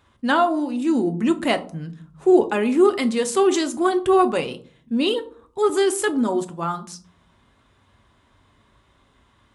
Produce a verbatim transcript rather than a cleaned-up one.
Now you, Blue Captain, who are you and your soldiers going to obey? Me or the sub-nosed ones?